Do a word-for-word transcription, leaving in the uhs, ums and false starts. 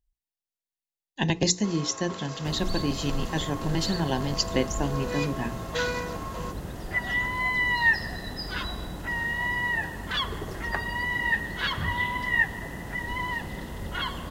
En aquesta llista, transmesa per Higini, es reconeixen elements trets del mite d'Urà.